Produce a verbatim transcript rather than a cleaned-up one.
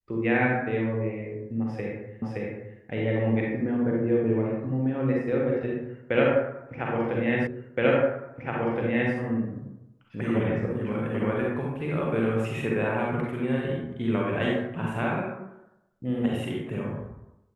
estudiante o de, no sé, no sé, ahí ya como que estoy medio perdido, pero igual es como medio leseo, ¿cachai? Pero las oportunidades, pero las oportunidades son Sí, mejores, igual, igual es complicado, pero si se te da la oportunidad y, y lográis pasar, ahí Mm. sí, te,